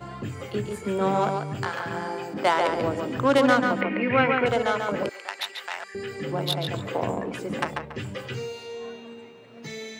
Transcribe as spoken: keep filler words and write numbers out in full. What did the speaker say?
it's not uh, that it wasn't good enough, or you weren't good enough, or that you actually failed in way, shape or form. It's just that